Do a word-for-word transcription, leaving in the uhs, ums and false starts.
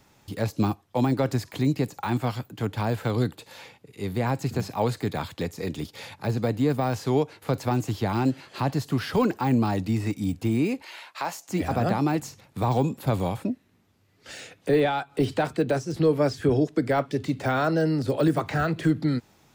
Erstmal, oh mein Gott, das klingt jetzt einfach total verrückt. Wer hat sich das ausgedacht letztendlich? Also bei dir war es so, vor zwanzig Jahren hattest du schon einmal diese Idee, hast sie ja. aber damals, warum verworfen? Ja, ich dachte, das ist nur was für hochbegabte Titanen, so Oliver Kahn-Typen.